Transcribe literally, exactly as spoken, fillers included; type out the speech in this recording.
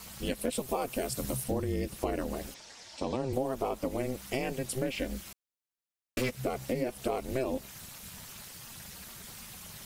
the official podcast of the forty-eighth Fighter Wing. To learn more about the wing and its mission, eight dot A F dot mil